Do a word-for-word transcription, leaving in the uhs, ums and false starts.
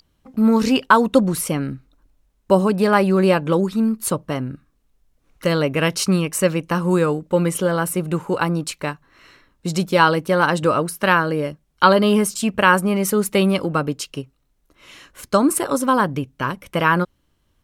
Moři autobusem, pohodila Julia dlouhým copem. To je legrační, jak se vytahujou, pomyslela si v duchu Anička. Vždyť já letěla až do Austrálie, ale nejhezčí prázdniny jsou stejně u babičky. V tom se ozvala Dita, která